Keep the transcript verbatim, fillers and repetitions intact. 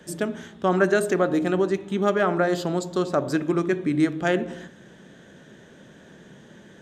System. তো আমরা just এবার দেখে নেব যে কীভাবে আমরা এই সমস্ত সাবজেক্টগুলোকে পিডিএফ ফাইল